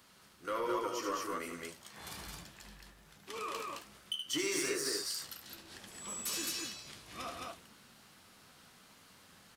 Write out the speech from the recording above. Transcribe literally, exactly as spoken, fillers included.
No, don't you run from me. Jesus!